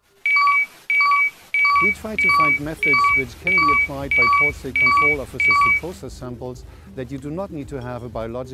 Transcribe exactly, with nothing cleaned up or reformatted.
We try to find methods which can be applied by port state control officers to process samples that you do not need to have a biological